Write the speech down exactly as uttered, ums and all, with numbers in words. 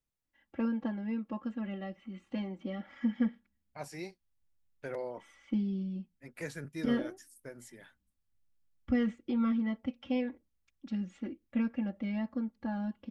preguntándome un poco sobre la existencia. Ah, sí, pero Sí, ¿en qué sentido de la yo, existencia? pues imagínate que yo sé- creo que no te había contado que